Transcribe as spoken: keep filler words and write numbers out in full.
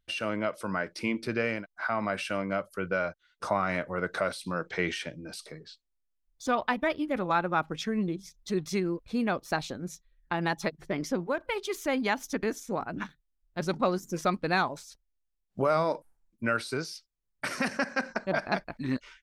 showing up for my team today, and how am I showing up for the client or the customer or patient in this case? So I bet you get a lot of opportunities to do keynote sessions and that type of thing. So what made you say yes to this one as opposed to something else? Well, nurses.